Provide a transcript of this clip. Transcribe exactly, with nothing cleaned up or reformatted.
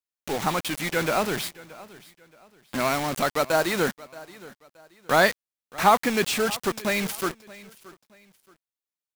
How much have you done to others? You know, I don't want to talk about that either. Right? How can the church proclaim for